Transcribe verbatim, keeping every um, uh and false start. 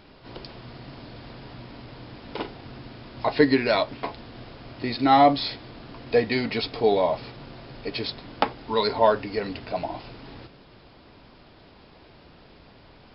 I figured it out. These knobs, they do just pull off. It's just really hard to get them to come off.